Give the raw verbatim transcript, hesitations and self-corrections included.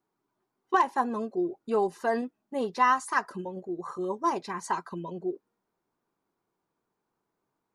外藩蒙古又分内扎萨克蒙古和外扎萨克蒙古。